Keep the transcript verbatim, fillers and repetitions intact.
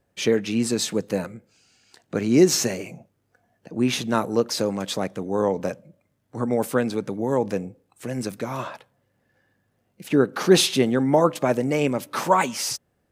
share Jesus with them. But he is saying that we should not look so much like the world, that we're more friends with the world than friends of God. If you're a Christian, you're marked by the name of Christ.